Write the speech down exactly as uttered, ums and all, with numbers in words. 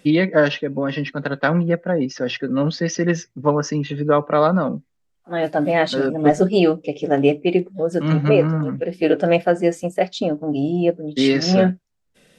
guia, eu acho que é bom a gente contratar um guia para isso. Eu acho que eu não sei se eles vão assim individual para lá, não. Não, eu também acho, ainda Eu- mais o Rio, que aquilo ali é perigoso, eu tenho medo. Eu Uhum, prefiro também fazer assim certinho, com guia, isso. bonitinho.